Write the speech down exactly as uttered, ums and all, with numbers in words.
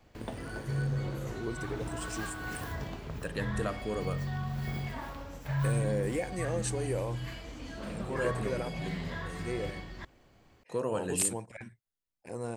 وقلت كده اخش اشوف. انت رجعت تلعب كوره بقى؟ آه يعني اه شويه اه يعني كوره يا رجعت كده ابني، العب من الانديه يعني. كوره ما هو ولا بص، ما جيم؟ انت انا